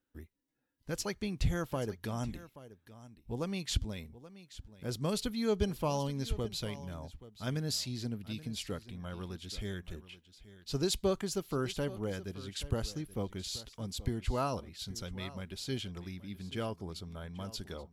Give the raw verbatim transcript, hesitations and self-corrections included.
That's like being terrified, like of, being Gandhi. terrified of Gandhi. Well, let me explain. Well, let me explain. As most of you have been following this website know, I'm in a season of deconstructing my religious heritage. So this book is the first I've read that is expressly focused on spirituality since I made my decision to leave evangelicalism nine months ago.